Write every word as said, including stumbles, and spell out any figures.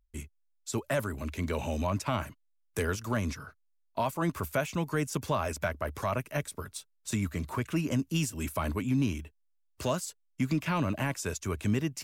so everyone can go home on time. There's Grainger, offering professional-grade supplies backed by product experts so you can quickly and easily find what you need. Plus, you can count on access to a committed